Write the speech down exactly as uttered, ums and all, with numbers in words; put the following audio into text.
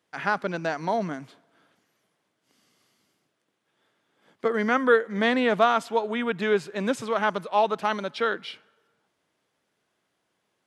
happened in that moment. But remember, many of us, what we would do is, and this is what happens all the time in the church,